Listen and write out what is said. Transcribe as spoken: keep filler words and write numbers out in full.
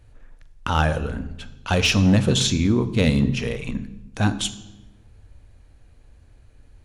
Ireland. I shall never see you again, Jane. That's